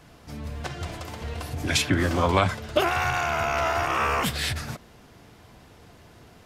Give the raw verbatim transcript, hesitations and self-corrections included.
Leş gibi geldi vallahi.